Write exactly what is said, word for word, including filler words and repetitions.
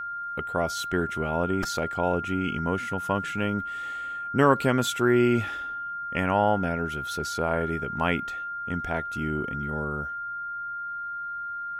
across spirituality, psychology, emotional functioning, neurochemistry, and all matters of society that might impact you and your